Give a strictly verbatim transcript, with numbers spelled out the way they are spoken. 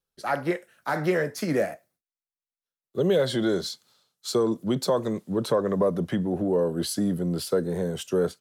I get, I guarantee that. Let me ask you this. So we talking, we're talking about the people who are receiving the secondhand stress.